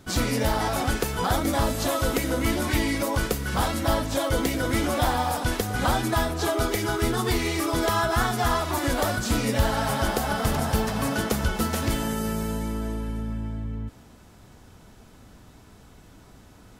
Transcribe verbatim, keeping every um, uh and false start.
Gira, mannaggia l'ovino, vino, vino, mannaggia l'ovino, vino là, mannaggia l'ovino, vino, vino, da la capo mi fa girare.